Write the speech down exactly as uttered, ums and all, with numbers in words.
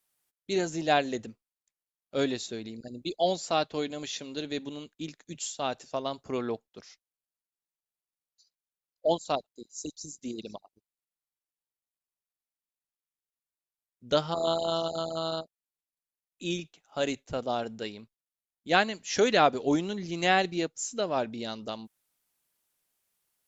Biraz ilerledim. Öyle söyleyeyim. Hani bir on saat oynamışımdır ve bunun ilk üç saati falan prologtur. on saat değil, sekiz diyelim abi. Daha ilk haritalardayım. Yani şöyle abi, oyunun lineer bir yapısı da var bir yandan.